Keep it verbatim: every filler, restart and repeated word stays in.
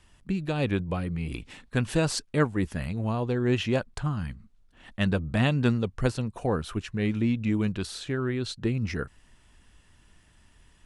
Be guided by me, confess everything while there is yet time, and abandon the present course which may lead you into serious danger.